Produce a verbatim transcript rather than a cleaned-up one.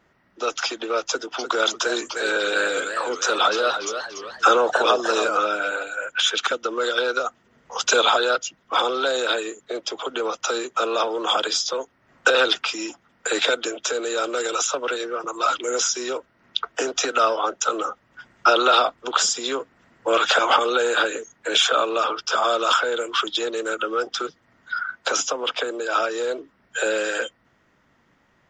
dadkii dhibaatada ku gaartay hotel Hayat anoo ku hadlay shirkadda magaceeda hotel Hayat waxaan leeyahay intii ku dhimatay Allah u naxariisto ehelkii ay ka dhinteen iyo annagana sabr iyo Allah naga siiyo intii dhaawacantana Allah bogsiyo warka waxaan leeyahay insha Allah ta'ala khayran fujeynina dhamaantood kastamarkayna ahaayeen